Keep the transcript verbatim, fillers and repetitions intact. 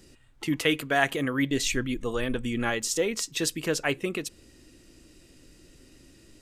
to take back and redistribute the land of the United States, just because I think it's